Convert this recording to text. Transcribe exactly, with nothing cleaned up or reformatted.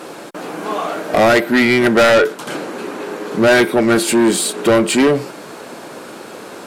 I like reading about medical mysteries, don't you?